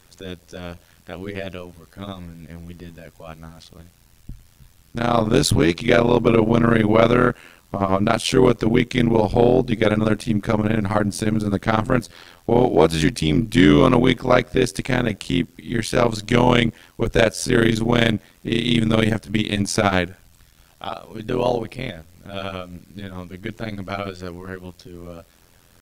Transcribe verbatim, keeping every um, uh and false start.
that uh, that we had to overcome, and, and we did that quite nicely. Now this week you got a little bit of wintry weather. Uh, not sure what the weekend will hold. You got another team coming in, Hardin-Simmons in the conference. Well, what does your team do on a week like this to kind of keep yourselves going with that series win, even though you have to be inside? Uh, we do all we can. Um, you know, the good thing about it is that we're able to uh,